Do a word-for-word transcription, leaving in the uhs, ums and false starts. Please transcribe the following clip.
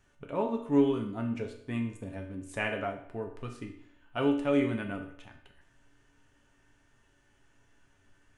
But all the cruel and unjust things that have been said about poor Pussy I will tell you in another chapter.